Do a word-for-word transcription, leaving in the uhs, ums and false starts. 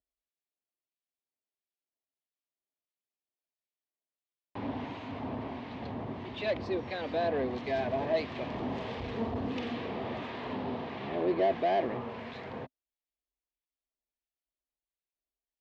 Check and see what kind of battery we got. I hate to. Yeah, we got battery.